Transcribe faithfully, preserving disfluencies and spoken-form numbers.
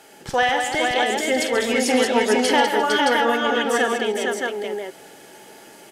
plastic, and since we're using it over Teflon, we're going to need something that's